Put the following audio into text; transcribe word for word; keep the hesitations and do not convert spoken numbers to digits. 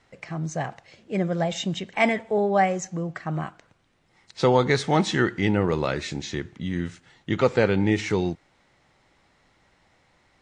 that comes up in a relationship, and it always will come up. So I guess once you're in a relationship, you've you've got that initial